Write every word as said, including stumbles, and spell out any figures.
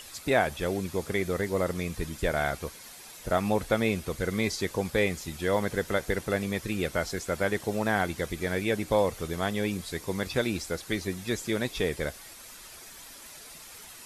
Spiaggia, unico credo regolarmente dichiarato. Tra ammortamento, permessi e compensi, geometre per planimetria, tasse statali e comunali, capitaneria di porto, demanio I N P S e commercialista, spese di gestione, eccetera,